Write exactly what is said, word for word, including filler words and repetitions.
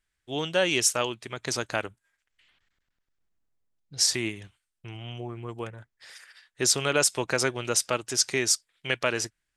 Segunda y esta última que sacaron. Sí, muy, muy buena. Es una de las pocas segundas partes que es, me parece